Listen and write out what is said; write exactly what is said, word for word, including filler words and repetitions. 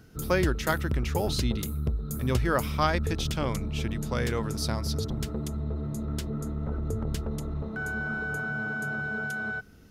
Play your Traktor Kontrol C D, and you'll hear a high-pitched tone should you play it over the sound system.